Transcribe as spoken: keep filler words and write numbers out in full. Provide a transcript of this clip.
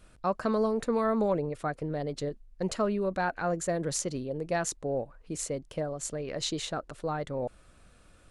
I'll come along tomorrow morning if I can manage it, and tell you about Alexandra City and the gas bore, he said carelessly as she shut the fly door.